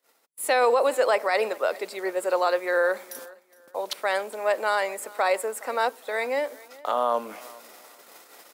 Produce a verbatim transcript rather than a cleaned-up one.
So what was it like writing the book? Did you revisit a lot of your old friends and whatnot? Any surprises come up during it? Um,